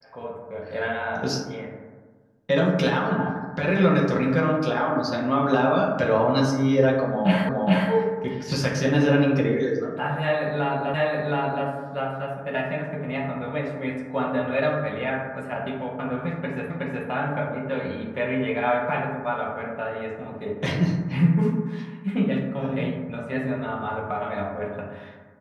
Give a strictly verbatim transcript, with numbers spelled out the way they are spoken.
Scott, era Pues quién. era un clown. Perry el ornitorrinco era un clown, o sea, no hablaba, pero aún así era como, como que sus acciones eran increíbles, ¿no? Las, la- la- la- la- las, las, las interacciones que tenía con Doofenshmirtz cuando no era pelear, o sea, tipo, cuando Doofenshmirtz estaba enfermito y Perry llegaba y para le tocaba la puerta y es como que. Y él como, hey, no estoy haciendo nada malo, párame la puerta.